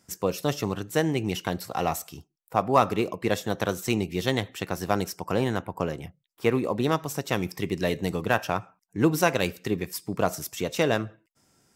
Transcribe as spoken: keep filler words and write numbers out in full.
społecznością rdzennych mieszkańców Alaski. Fabuła gry opiera się na tradycyjnych wierzeniach przekazywanych z pokolenia na pokolenie. Kieruj obiema postaciami w trybie dla jednego gracza lub zagraj w trybie współpracy z przyjacielem